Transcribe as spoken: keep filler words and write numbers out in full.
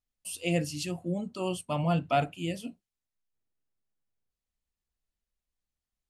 ejercicio juntos, vamos al parque y eso.